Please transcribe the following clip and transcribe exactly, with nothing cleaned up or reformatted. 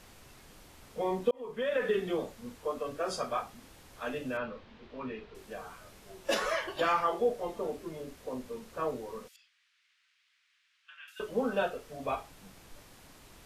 Konton vele denyo, konton tan saba, ani nano, ole to jahango. Jahango konton tumu konton tan woro. Mun la ta tuba.